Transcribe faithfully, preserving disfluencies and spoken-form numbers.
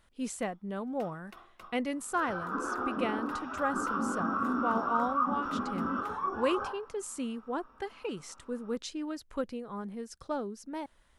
He said no more, and in silence began to dress himself, while all watched him, waiting to see what the haste with which he was putting on his clothes meant.